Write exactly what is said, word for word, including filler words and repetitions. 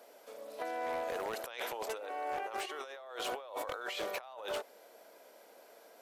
And we're thankful that, and I'm sure they are as well, for Urshan College.